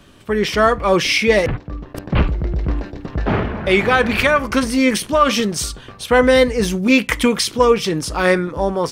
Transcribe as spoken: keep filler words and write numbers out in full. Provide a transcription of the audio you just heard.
Pretty sharp. Oh shit. Hey, you gotta be careful because of the explosions. Spider-Man is weak to explosions. I'm almost